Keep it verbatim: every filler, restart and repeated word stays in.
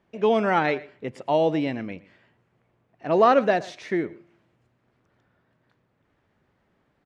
going right, it's all the enemy. And a lot of that's true.